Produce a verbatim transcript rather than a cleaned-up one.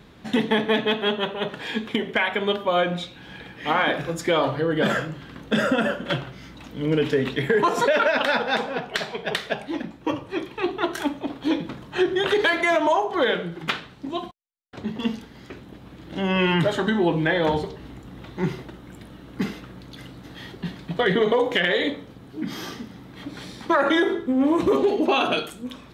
You're packing the fudge. All right, let's go. Here we go. I'm gonna take yours. You can't get them open. Look. Mm. That's for people with nails. Are you okay? Are you? What?